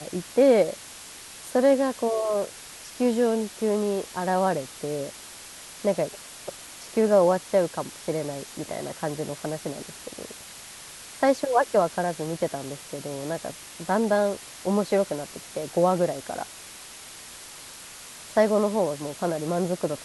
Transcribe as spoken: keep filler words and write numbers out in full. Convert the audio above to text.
いて、それがこう地球上に急に現れて、なんか地球が終わっちゃうかもしれないみたいな感じの話なんですけど、最初わけわからず見てたんですけど、なんかだんだん面白くなってきて、ごわぐらいから最後の方はもうかなり満足度